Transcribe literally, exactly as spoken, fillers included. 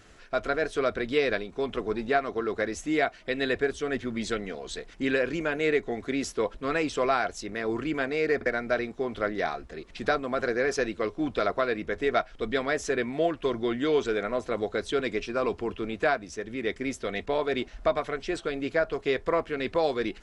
attraverso la preghiera, l'incontro quotidiano con l'Eucaristia e nelle persone più bisognose. Il rimanere con Cristo non è isolarsi, ma è un rimanere per andare incontro agli altri. Citando Madre Teresa di Calcutta, la quale ripeteva: dobbiamo essere molto orgogliose della nostra vocazione che ci dà l'opportunità di servire Cristo nei poveri, Papa Francesco ha indicato che è proprio nei poveri